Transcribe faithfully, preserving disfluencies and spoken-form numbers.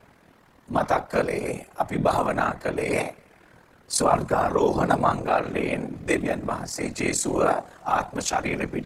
මතක් කළේ අපි භාවනා කළේ ස්වර්ගාරෝහණ මංගල්‍යයෙන් දෙවියන් වහන්සේ ජේසුව ආත්ම ශරීර පිට